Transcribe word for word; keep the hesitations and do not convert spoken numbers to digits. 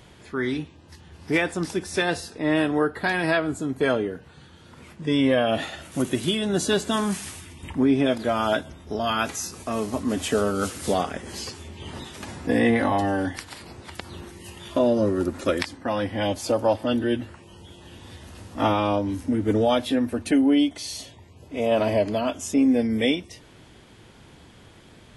three. We had some success and we're kind of having some failure. The uh, with the heat in the system, we have got lots of mature flies. They are all over the place. We probably have several hundred. Um, we've been watching them for two weeks and I have not seen them mate.